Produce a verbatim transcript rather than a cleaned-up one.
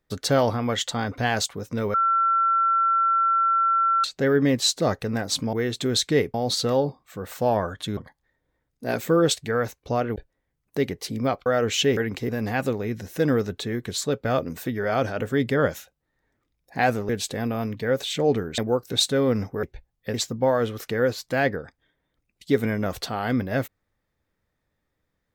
to tell how much time passed with no They remained stuck in that small ways to escape all cell for far too long. At first, Gareth plotted they could team up or out of shape, and then Hatherley, the thinner of the two, could slip out and figure out how to free Gareth. Hatherley would stand on Gareth's shoulders and work the stone where he placed the bars with Gareth's dagger. Given enough time and effort,